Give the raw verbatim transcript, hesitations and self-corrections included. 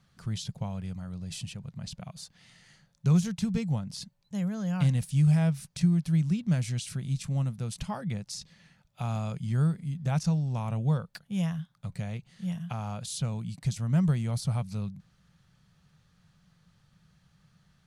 increase the quality of my relationship with my spouse. Those are two big ones. They really are. And if you have two or three lead measures for each one of those targets, uh, you're that's a lot of work. Yeah. Okay. Yeah. Uh, so, because remember, you also have the